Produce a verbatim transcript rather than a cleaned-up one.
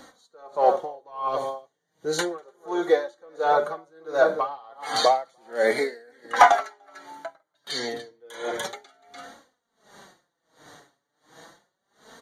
stuff all pulled off. This is where the flue gas comes out, comes into that box. The box is right here. And, uh,